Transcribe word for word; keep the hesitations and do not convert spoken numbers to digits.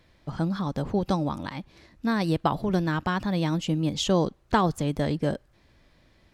有很好的互动往来，那也保护了拿巴他的羊群免受盗贼的一个